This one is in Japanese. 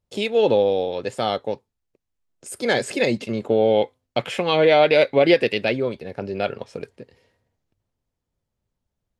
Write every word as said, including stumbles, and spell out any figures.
キーボードでさ、こう、好きな、好きな位置にこう、アクション割り割り割り当てて代用みたいな感じになるのそれって。